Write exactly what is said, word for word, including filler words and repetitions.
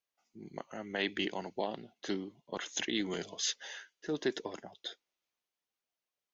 May be on one, two, or three wheels, tilted or not.